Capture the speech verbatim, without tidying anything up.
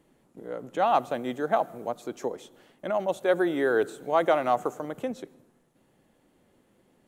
jobs, I need your help. And what's the choice? And almost every year it's, well, I got an offer from McKinsey.